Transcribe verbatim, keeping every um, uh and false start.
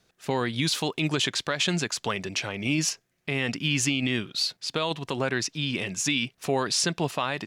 For useful English expressions explained in Chinese, and E Z News, spelled with the letters E and Z, for simplified